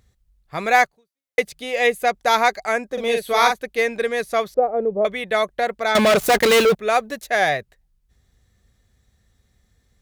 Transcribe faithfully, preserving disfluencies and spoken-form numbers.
हमरा खुशी अछि कि एहि सप्ताहक अन्तमे स्वास्थ्य केन्द्रमे सबसँ अनुभवी डॉक्टर परामर्शक लेल उपलब्ध छथि।